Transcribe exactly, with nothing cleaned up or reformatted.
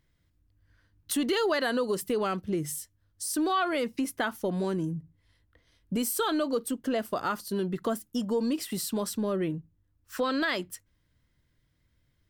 Today weather no go stay one place. Small rain fit start for morning. The sun no go too clear for afternoon because e go mix with small small rain. For night,